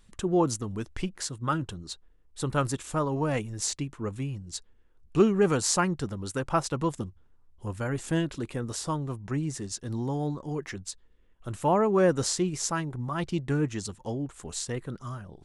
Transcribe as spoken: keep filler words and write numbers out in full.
towards them with peaks of mountains. Sometimes it fell away in steep ravines. Blue rivers sang to them as they passed above them, or very faintly came the song of breezes in lone orchards, and far away the sea sang mighty dirges of old forsaken isles.